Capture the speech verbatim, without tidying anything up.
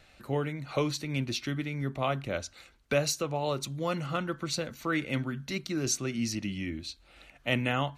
recording, hosting, and distributing your podcast. Best of all, it's one hundred percent free and ridiculously easy to use. And now